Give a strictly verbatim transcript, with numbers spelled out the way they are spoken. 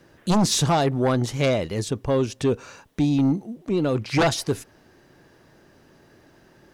inside one's head as opposed to being, you know, just the